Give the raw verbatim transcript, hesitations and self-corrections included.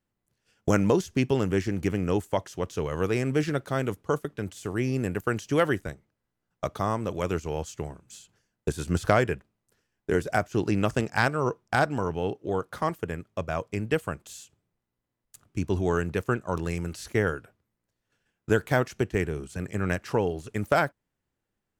When most people envision giving no fucks whatsoever, they envision a kind of perfect and serene indifference to everything, a calm that weathers all storms. This is misguided. There is absolutely nothing admir- admirable or confident about indifference. People who are indifferent are lame and scared. They're couch potatoes and internet trolls. In fact,